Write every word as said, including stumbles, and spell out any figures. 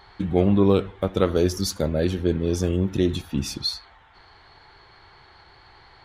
de gôndola através dos canais de Veneza entre edifícios.